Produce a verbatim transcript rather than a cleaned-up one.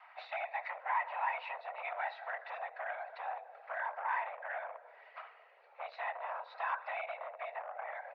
Saying the congratulations, and he whispered to the groom, to the bride and groom. He said, now stop dating and be the